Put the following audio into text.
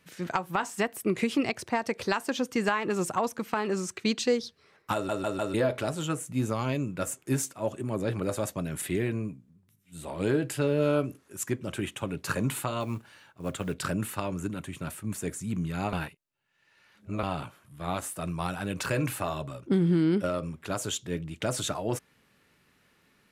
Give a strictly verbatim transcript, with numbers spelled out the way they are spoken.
Auf was setzt ein Küchenexperte? Klassisches Design? Ist es ausgefallen? Ist es quietschig? Also, also, also eher klassisches Design. Das ist auch immer, sag ich mal, das, was man empfehlen sollte. Es gibt natürlich tolle Trendfarben, aber tolle Trendfarben sind natürlich nach fünf, sechs, sieben Jahren. Na, war es dann mal eine Trendfarbe. Mhm. Ähm, klassisch, der, die klassische Aus